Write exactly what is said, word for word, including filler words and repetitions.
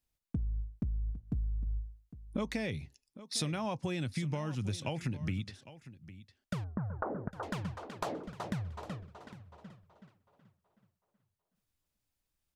Okay, okay. So now I'll play in a few so bars of this alternate beat. This alternate beat.